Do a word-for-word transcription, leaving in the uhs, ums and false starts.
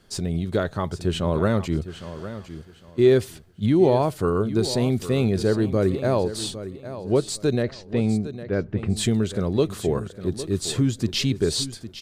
listening, you've got competition all around you. If you offer the same thing as everybody else, what's the next thing that the consumer is going to look for? It's it's who's the cheapest